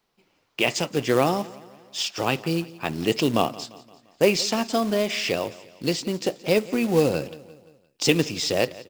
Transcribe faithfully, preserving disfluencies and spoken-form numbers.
Get Up the Giraffe, Stripey and Little Mutt. They sat on their shelf listening to every word. Timothy said,